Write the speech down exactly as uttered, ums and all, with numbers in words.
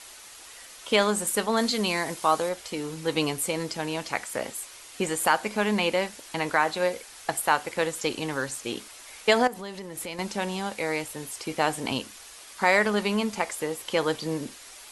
Cale is a civil engineer and father of two living in San Antonio, Texas. He's a South Dakota native and a graduate of South Dakota State University. Cale has lived in the San Antonio area since two thousand eight. Prior to living in Texas, Cale lived in